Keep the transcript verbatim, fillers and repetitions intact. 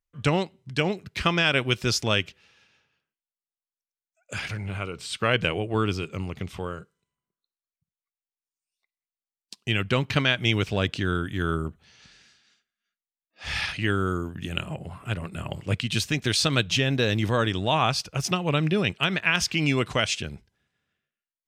don't don't come at it with this like, I don't know how to describe that. What word is it I'm looking for? You know, don't come at me with like your your your, you know, I don't know, like you just think there's some agenda and you've already lost. That's not what I'm doing. I'm asking you a question.